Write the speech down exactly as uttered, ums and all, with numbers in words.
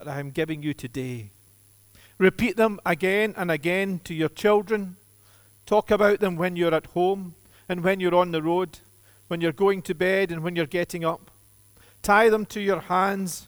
that I am giving you today. Repeat them again and again to your children. Talk about them when you're at home and when you're on the road, when you're going to bed and when you're getting up. Tie them to your hands